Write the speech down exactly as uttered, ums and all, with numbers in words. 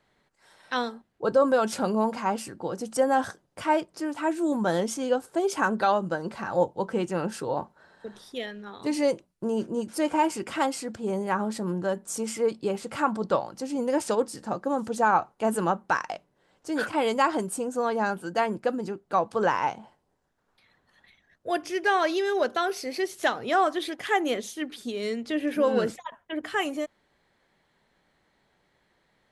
嗯，我都没有成功开始过，就真的很开，就是它入门是一个非常高的门槛，我我可以这么说。我天呐，就是你你最开始看视频，然后什么的，其实也是看不懂，就是你那个手指头根本不知道该怎么摆，就你看人家很轻松的样子，但是你根本就搞不来。我知道，因为我当时是想要就是看点视频，就是说我嗯，下就是看一些。